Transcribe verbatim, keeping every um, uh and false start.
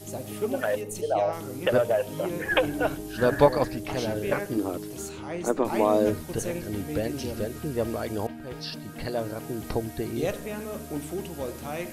seit fünfundvierzig genau. Jahren hier in wer Bock auf die Kellerratten hat, das heißt einfach mal direkt an die Band wenden. Wir haben eine eigene Homepage, die kellerratten punkt de. Erdwärme und Photovoltaik